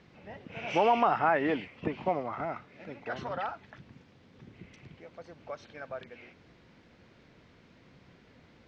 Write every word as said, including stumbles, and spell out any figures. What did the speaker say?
Vamos amarrar ele. Tem como amarrar? Tem como. Quer chorar? Quer fazer cosquinha na barriga dele.